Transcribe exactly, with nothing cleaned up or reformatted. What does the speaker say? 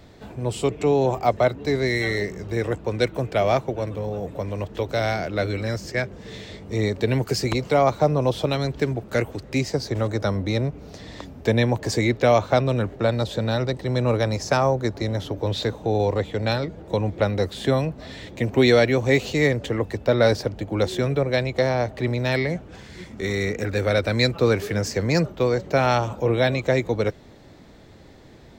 Nosotros, aparte de, de responder con trabajo cuando, cuando nos toca la violencia, eh, tenemos que seguir trabajando no solamente en buscar justicia, sino que también tenemos que seguir trabajando en el Plan Nacional de Crimen Organizado, que tiene su Consejo Regional, con un plan de acción que incluye varios ejes, entre los que está la desarticulación de orgánicas criminales, eh, el desbaratamiento del financiamiento de estas orgánicas y cooperativas.